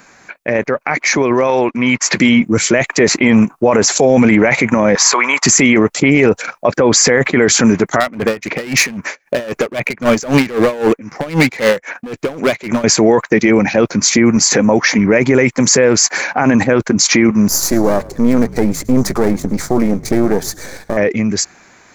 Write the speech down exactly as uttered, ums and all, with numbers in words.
uh, their actual role needs to be reflected in what is formally recognised. So we need to see a repeal of those circulars from the Department of Education uh, that recognise only their role in primary care, and that don't recognise the work they do in helping students to emotionally regulate themselves and in helping students to uh, communicate, integrate and be fully included uh, in the